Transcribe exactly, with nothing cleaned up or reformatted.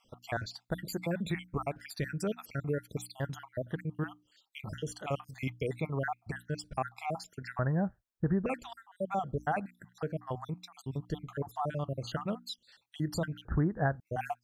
podcast. Thanks again to Brad Costanza, the founder of Costanza Marketing Group, and host of the Bacon Wrap Business podcast, for joining us. If you'd like to learn more about Brad, you can click on the link to his LinkedIn profile on our show notes. You can tweet at Brad